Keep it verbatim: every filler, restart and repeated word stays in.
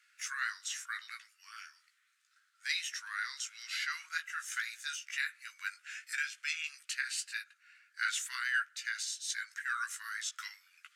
trials for a little while. These trials will show that your faith is genuine. It is being tested as fire tests and purifies gold.